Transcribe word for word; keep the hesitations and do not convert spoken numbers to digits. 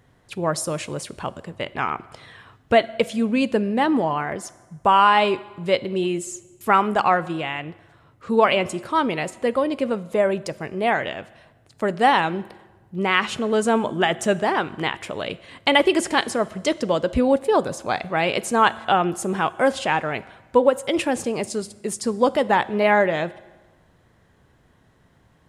War Socialist Republic of Vietnam. But if you read the memoirs by Vietnamese from the R V N who are anti-communist, they're going to give a very different narrative. For them, nationalism led to them naturally. And I think it's kind of sort of predictable that people would feel this way, right? It's not um, somehow earth-shattering. But what's interesting is, just, is to look at that narrative